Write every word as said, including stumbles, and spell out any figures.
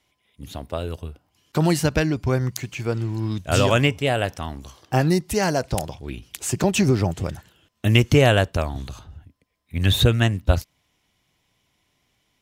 il ne me sent pas heureux. Comment il s'appelle le poème que tu vas nous dire? Alors, Un été à l'attendre. Un été à l'attendre. Oui. C'est quand tu veux, Jean-Antoine. Un été à l'attendre. Une semaine passe.